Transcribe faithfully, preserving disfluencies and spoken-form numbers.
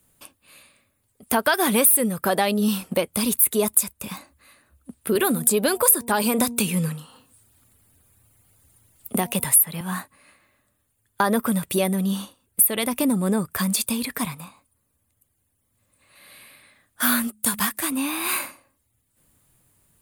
たかがレッスンの課題にべったり付き合っちゃって、プロの自分こそ大変だっていうのに。だけどそれはあの子のピアノにそれだけのものを感じているからね。ほんとバカね。